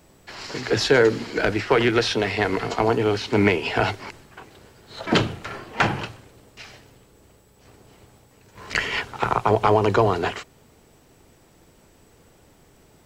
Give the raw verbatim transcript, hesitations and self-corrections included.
Uh, sir, uh, before you listen to him, I, I want you to listen to me. Uh, I, I, I want to go on that.